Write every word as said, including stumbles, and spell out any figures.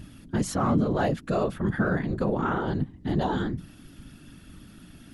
I saw the life go from her and go on and on.